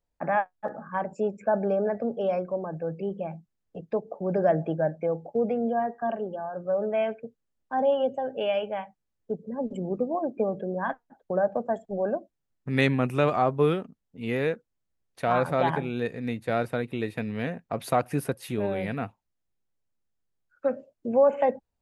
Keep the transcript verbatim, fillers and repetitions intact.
अगर हर चीज का ब्लेम ना तुम एआई को मत दो, ठीक है। एक तो खुद गलती करते हो, खुद इंजॉय कर लिया और बोल रहे हो कि अरे ये सब एआई का है। कितना झूठ बोलते हो तुम यार, थोड़ा तो सच बोलो। नहीं मतलब अब ये चार हाँ साल क्या। के रिले- नहीं, चार साल के रिलेशन में अब साक्षी सच्ची हो गई है हम्म। ना। वो सच